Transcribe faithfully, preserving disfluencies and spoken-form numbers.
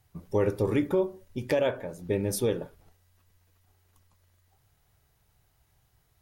Puerto Rico y Caracas, Venezuela.